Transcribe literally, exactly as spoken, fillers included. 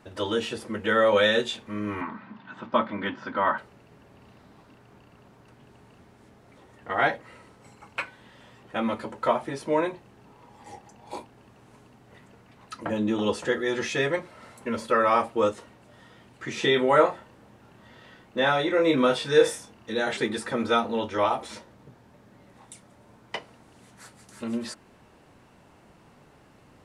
A delicious Maduro edge. Mmm, that's a fucking good cigar. Alright. Had my cup of coffee this morning. I'm going to do a little straight razor shaving. I'm going to start off with pre-shave oil. Now, you don't need much of this. It actually just comes out in little drops. And you just